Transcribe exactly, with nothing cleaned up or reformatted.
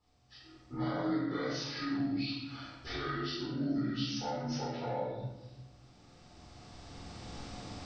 My Best Shoes plays the movies from Fatal.